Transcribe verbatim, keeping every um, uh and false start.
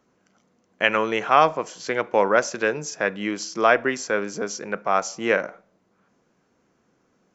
and only half of Singapore residents had used library services in the past year